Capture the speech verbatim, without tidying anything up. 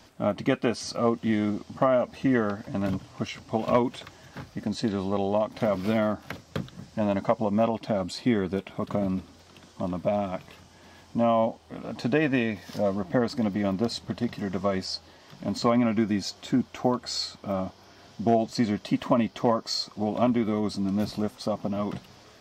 Uh, to get this out, you pry up here and then push pull out. You can see there's a little lock tab there, and then a couple of metal tabs here that hook on on the back. Now, today the uh, repair is going to be on this particular device, and so I'm going to do these two Torx uh, bolts. These are T twenty Torx. We'll undo those, and then this lifts up and out.